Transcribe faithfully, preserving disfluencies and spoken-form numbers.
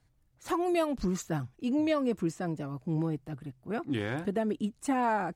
성명 불상, 익명의 불상자와 공모했다 그랬고요. 예. 그다음에 이 차